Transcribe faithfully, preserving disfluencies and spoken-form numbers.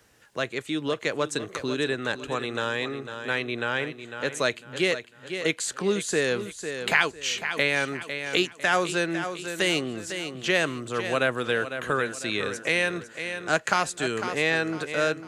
Like if you look at what's included in that twenty-nine ninety-nine, it's like get exclusive couch and eight thousand things, gems or whatever their currency is, and a costume and a